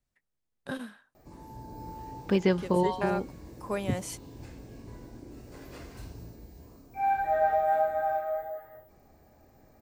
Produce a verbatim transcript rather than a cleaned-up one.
Pois eu Que você já vou. conhece.